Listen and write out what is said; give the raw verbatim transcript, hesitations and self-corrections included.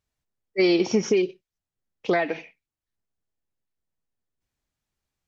Sí, sí, sí, claro.